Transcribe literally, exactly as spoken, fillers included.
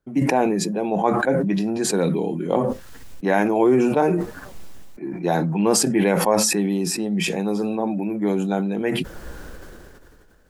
bir tanesi de muhakkak birinci sırada oluyor. Yani o yüzden yani bu nasıl bir refah seviyesiymiş, en azından bunu gözlemlemek